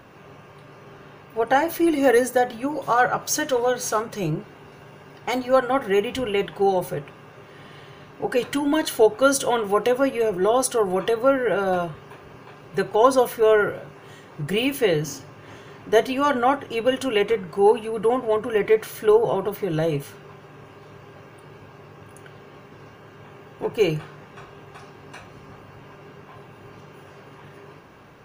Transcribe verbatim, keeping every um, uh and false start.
What I feel here is that you are upset over something and you are not ready to let go of it. Okay, too much focused on whatever you have lost or whatever uh, the cause of your grief is, that you are not able to let it go. You don't want to let it flow out of your life. Okay.